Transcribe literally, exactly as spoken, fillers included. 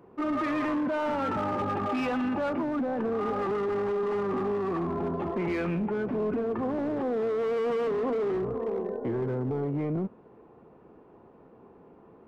விழுந்தாள் எந்த உடலோ எந்த உறவோ இளமையினும்